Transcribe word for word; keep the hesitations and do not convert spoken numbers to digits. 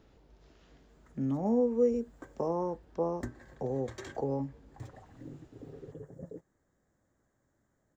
Новый папа Окко.